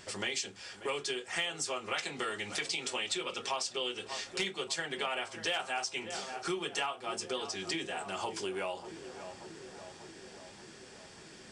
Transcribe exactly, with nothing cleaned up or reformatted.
Reformation, wrote to Hans von Reckenberg in fifteen twenty-two about the possibility that people would turn to God after death, asking who would doubt God's ability to do that. Now, hopefully we all